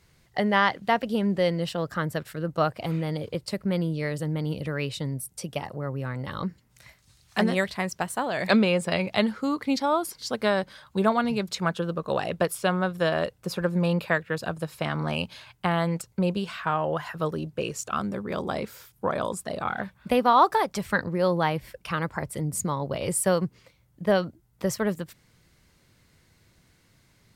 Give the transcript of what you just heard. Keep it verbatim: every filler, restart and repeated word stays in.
And that that became the initial concept for the book. And then it, it took many years and many iterations to get where we are now. A New York Times bestseller. Amazing. And who, can you tell us, just like a, we don't want to give too much of the book away, but some of the, the sort of main characters of the family and maybe how heavily based on the real life royals they are? They've all got different real life counterparts in small ways. So the the sort of the